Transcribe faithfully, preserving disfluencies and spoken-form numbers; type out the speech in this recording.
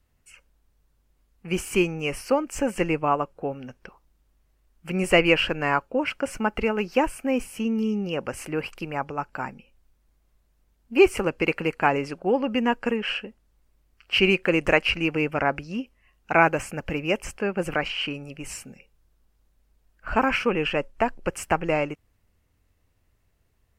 Весеннее солнце заливало комнату. В незавешенное окошко смотрело ясное синее небо с легкими облаками. Весело перекликались голуби на крыше, чирикали дрочливые воробьи, радостно приветствуя возвращение весны. Хорошо лежать так, подставляя лицо.